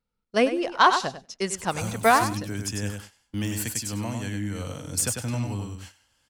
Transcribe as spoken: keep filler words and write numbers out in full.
Lady Ushant is coming to Brighton. Mais effectivement, il y a eu euh, un certain nombre